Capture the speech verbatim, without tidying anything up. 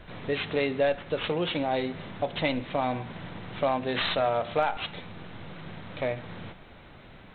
Basically, that's the solution I obtained from from this uh, flask. Okay.